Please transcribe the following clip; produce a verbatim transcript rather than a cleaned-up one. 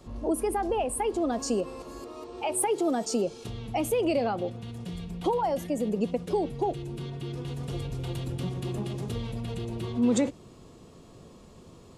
उसके साथ भी ऐसा ही होना चाहिए, ऐसा ही होना चाहिए, ऐसे ही गिरेगा वो। थू है उसकी जिंदगी पे, थू थू। मुझे